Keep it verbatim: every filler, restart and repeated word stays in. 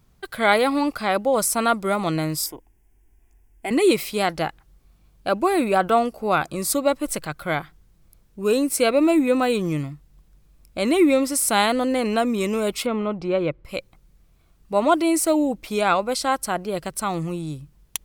kraeɛ ho nkaebɔ wɔ sana brɛ mo ne nso. Ɛnɛ yɛ fiada. Ɛbɔ awiadɔnko a nsuo bɛpete kakra. Wei nti ɛbɛma wiem ayɛ nwunu. Ɛnɛ wiem sesaeɛ no ne nna mmienu atwam no deɛ yɛ pɛ. Bɔ mmɔden sɛ wo pie a wobɛhyɛ atade a ɛkata wo ho yie.